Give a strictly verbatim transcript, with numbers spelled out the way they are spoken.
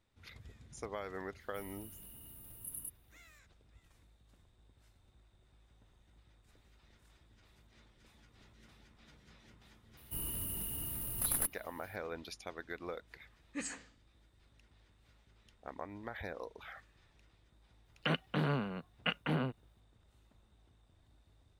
Surviving with friends. Should I get on my hill and just have a good look? I'm on my hill.